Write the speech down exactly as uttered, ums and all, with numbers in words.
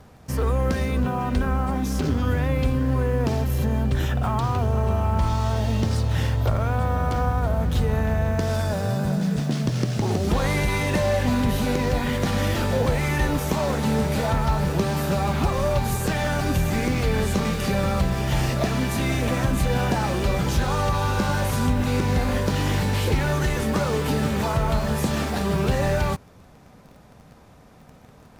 So rain on us and rain within our lives again. We're waiting here, waiting for you, God, with our hopes and fears. We come empty-handed, our Lord, draw us near. Heal these broken hearts and live.